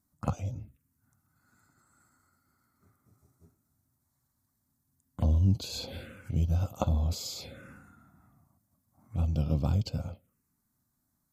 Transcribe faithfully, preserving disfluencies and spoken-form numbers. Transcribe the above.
ein. Und wieder aus. Wandere weiter.